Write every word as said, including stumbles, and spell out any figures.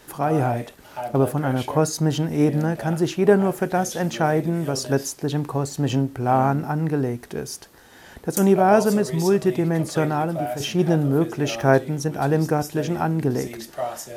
Freiheit. Aber von einer kosmischen Ebene kann sich jeder nur für das entscheiden, was letztlich im kosmischen Plan angelegt ist. Das Universum ist multidimensional und die verschiedenen Möglichkeiten sind alle im Göttlichen angelegt.